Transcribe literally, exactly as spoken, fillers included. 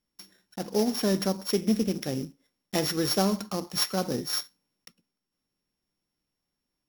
have also dropped significantly as a result of the scrubbers.